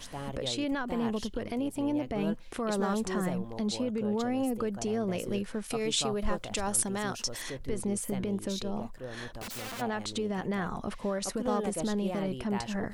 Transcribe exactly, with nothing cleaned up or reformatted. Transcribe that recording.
but she had not been able to put anything in the bank for a long time, and she had been worrying a good deal lately for fear she would have to draw some out. Business had been so dull. She did not have to do that now, of course, with all this money that had come to her.